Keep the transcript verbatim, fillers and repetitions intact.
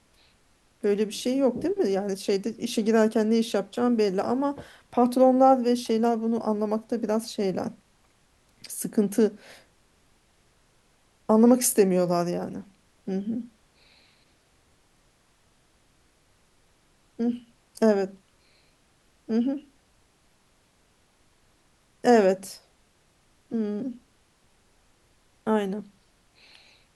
Böyle bir şey yok değil mi? Yani şeyde işe girerken ne iş yapacağım belli ama patronlar ve şeyler bunu anlamakta biraz şeyler. Sıkıntı anlamak istemiyorlar yani. Hı hı. Hı. Evet. Hı hı. Evet. Hı. Aynen.